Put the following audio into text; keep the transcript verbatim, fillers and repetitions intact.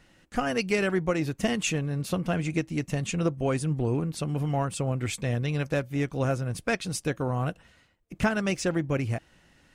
kind of get everybody's attention, and sometimes you get the attention of the boys in blue, and some of them aren't so understanding, and if that vehicle has an inspection sticker on it, it kind of makes everybody happy.